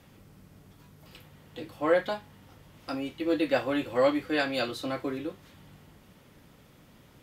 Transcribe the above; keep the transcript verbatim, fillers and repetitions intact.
তে ঘৰ এটা আমি ইতিমধ্যে গাহৰি ঘৰৰ বিষয়ে আমি আলোচনা কৰিলো